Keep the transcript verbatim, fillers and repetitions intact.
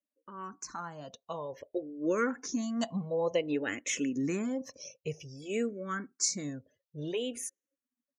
are tired of working more than you actually live, if you want to leave